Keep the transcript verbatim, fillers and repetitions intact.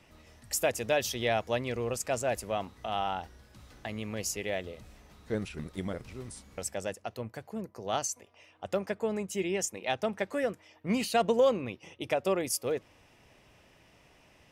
Кстати, дальше я планирую рассказать вам о аниме-сериале Henshin Emergence. Рассказать о том, какой он классный, о том, какой он интересный, и о том, какой он не шаблонный, и который стоит